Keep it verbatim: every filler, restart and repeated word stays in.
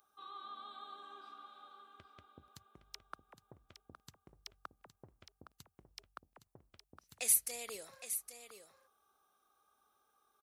Estéreo, estéreo.